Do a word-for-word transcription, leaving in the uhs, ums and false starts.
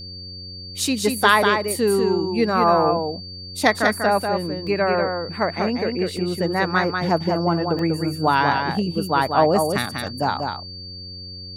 she decided, she decided to, you know, you know check, check herself, herself and, and get her, her, her anger, anger issues, issues, and that and might have been one of the reasons why he was like, oh, it's time, time to go. go.